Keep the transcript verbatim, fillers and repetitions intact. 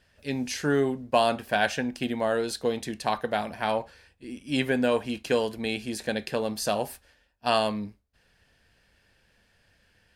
In true Bond fashion, Kidimaru is going to talk about how even though he killed me, he's going to kill himself. Um,